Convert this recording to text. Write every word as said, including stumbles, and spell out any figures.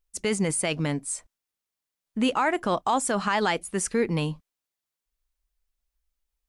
business segments. The article also highlights the scrutiny.